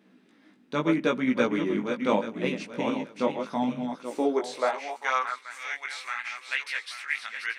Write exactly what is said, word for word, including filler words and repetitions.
www.hp.com forward slash go forward slash latex three hundred